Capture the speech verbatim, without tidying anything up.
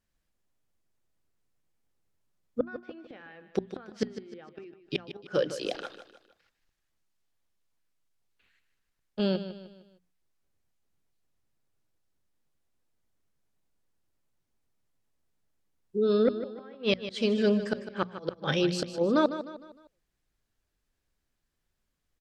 那听起来不算是遥不遥不可及啊。嗯，嗯，如果一年青春可以好好的玩一周，那